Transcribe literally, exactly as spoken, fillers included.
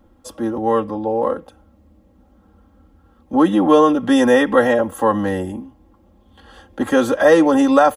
This be the word of the Lord. Were you willing to be an Abraham for me? Because A, when he left